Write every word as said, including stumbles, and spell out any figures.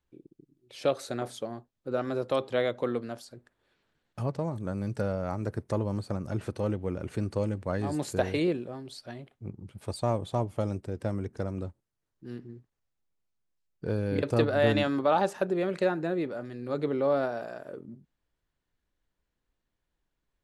الشخص نفسه، اه بدل ما انت تقعد تراجع كله بنفسك. اه طبعا، لان انت عندك الطلبة مثلا ألف طالب ولا ألفين طالب اه وعايز ت... مستحيل، اه مستحيل. فصعب صعب فعلا ت- تعمل الكلام ده. م- م. آه هي بتبقى طب يعني ال... لما بلاحظ حد بيعمل كده عندنا بيبقى من واجب اللي هو